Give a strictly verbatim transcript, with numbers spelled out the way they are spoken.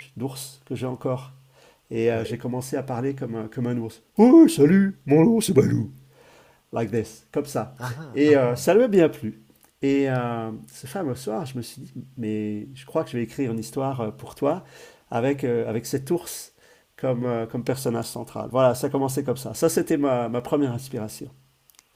d'ours que j'ai encore. Et euh, j'ai commencé à parler comme un, comme un ours. Oh, salut, mon nom c'est Balou. Like this, comme ça. Ah, et euh, ça lui a bien plu. Et euh, ce fameux soir, je me suis dit, mais je crois que je vais écrire une histoire pour toi avec, euh, avec cet ours comme, euh, comme personnage central. Voilà, ça a commencé comme ça. Ça, c'était ma, ma première inspiration.